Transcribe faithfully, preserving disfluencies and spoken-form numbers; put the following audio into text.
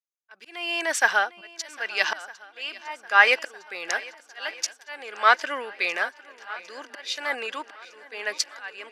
अभिनयेन सह बच्चन वर्यः प्लेबैक गायकरूपेण चलच्चित्रनिर्मातृरूपेण तथा दूरदर्शननिरूपकरूपेण च कार्यं